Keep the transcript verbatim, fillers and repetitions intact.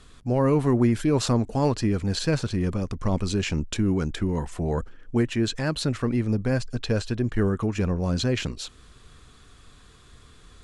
Moreover, we feel some quality of necessity about the proposition two and two are four, which is absent from even the best attested empirical generalizations.